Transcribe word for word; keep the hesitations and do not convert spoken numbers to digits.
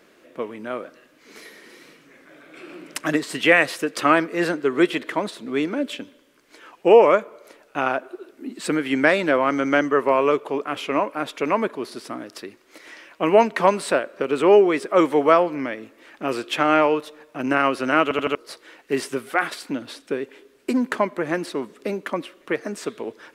but we know it. And it suggests that time isn't the rigid constant we imagine. Or, uh, some of you may know I'm a member of our local astronom- astronomical society. And one concept that has always overwhelmed me as a child and now as an adult is the vastness, the incomprehensible, incomprehensible